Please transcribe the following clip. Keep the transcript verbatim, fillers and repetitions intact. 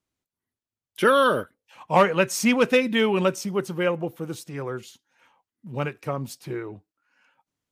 Sure. All right, let's see what they do, and let's see what's available for the Steelers when it comes to